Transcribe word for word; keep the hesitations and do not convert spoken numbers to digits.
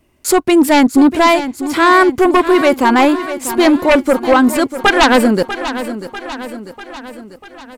Shopping जायन्टनिफ्राय सानफ्रोमबो फैबाय थानाय स्पेम कलफोरखौ आं जोबोद रागा जोंदों।